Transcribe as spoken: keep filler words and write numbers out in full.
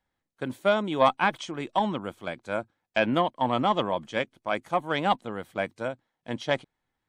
Confirm you are actually on the reflector and not on another object by covering up the reflector and checking